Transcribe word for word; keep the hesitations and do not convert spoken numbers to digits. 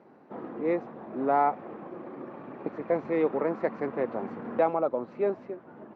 es la existencia y ocurrencia de accidentes de tránsito. Llamo a la conciencia